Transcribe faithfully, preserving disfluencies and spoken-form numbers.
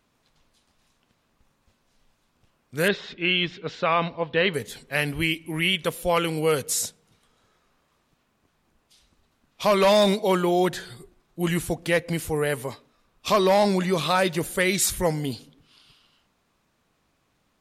This is a Psalm of David, and we read the following words. How long, O Lord, will you forget me forever? How long will you hide your face from me?